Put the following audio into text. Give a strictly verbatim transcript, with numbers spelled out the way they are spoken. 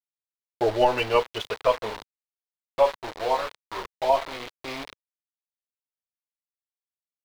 for warming up just a couple of cups of water for coffee and tea.